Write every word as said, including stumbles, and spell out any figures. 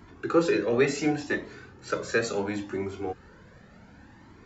Because it always seems that success always brings more.